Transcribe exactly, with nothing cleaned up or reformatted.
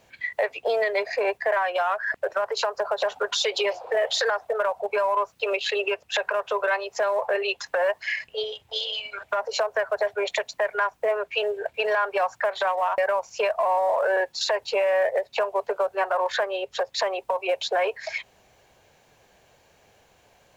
w innych krajach. W dwa tysiące trzynastym roku białoruski myśliwiec przekroczył granicę Litwy i, i w dwa tysiące czternastym fin, Finlandia oskarżała Rosję o trzecie w ciągu tygodnia naruszenie jej przestrzeni powietrznej.